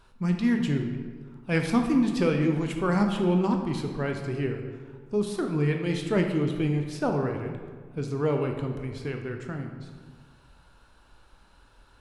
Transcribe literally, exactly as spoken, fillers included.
My dear Jude, I have something to tell you which perhaps you will not be surprised to hear, though certainly it may strike you as being accelerated, as the railway companies say of their trains.